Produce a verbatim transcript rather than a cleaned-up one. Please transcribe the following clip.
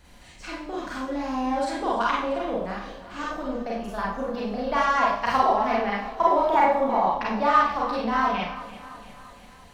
ฉันบอกเขาแล้วฉันบอกว่าอันนี้ก็หนูนะถ้าคุณเป็นอิสลามคุณกินไม่ได้แต่เขาบอกว่าไงไหมเขาบอกว่าแกเป็นคนบอกอนุญาตเขากินได้ไง